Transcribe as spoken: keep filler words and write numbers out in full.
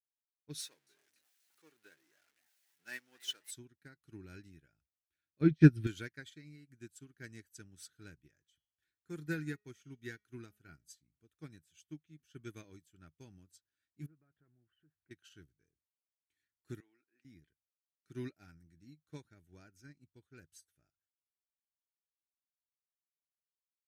Osoby. Cordelia. Najmłodsza córka króla Lira. Ojciec wyrzeka się jej, gdy córka nie chce mu schlebiać. Cordelia poślubia króla Francji. Pod koniec sztuki przybywa ojcu na pomoc i wybacza mu wszystkie krzywdy. Król Lir. Król Anglii kocha władzę i pochlebstwa.